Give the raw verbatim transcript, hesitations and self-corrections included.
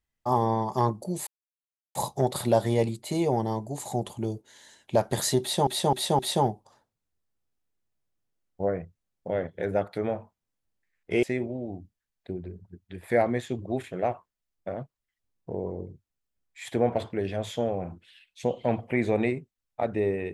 un, un gouffre entre la réalité, on a un gouffre entre le, la perception. Option, option, option. Ouais, ouais, exactement. Et c'est où de, de, de de fermer ce gouffre-là, hein, euh, justement parce que les gens sont, sont emprisonnés à des